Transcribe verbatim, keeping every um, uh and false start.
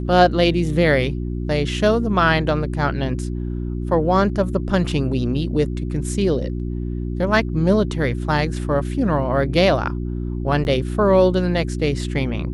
But ladies vary. They show the mind on the countenance, for want of the punching we meet with to conceal it. They're like military flags for a funeral or a gala, one day furled and the next day streaming.